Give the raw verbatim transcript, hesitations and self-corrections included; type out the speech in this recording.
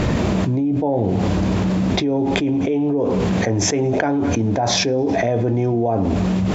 Nibong, Teo Kim Eng Road and Sengkang Industrial Avenue one.